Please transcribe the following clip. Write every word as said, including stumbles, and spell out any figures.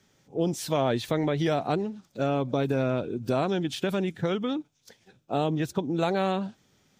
Und zwar, ich fange mal hier an, äh, bei der Dame mit Stefanie Kölbel. Ähm, jetzt kommt ein langer